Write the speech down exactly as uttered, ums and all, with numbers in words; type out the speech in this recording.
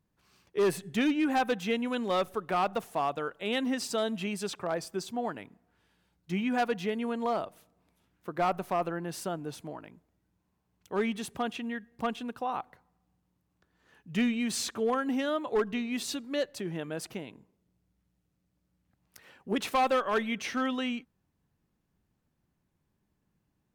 is, do you have a genuine love for God the Father and His Son, Jesus Christ, this morning? Do you have a genuine love for God the Father and His Son this morning? Or are you just punching your punching the clock? Do you scorn Him or do you submit to Him as King? Which father are you truly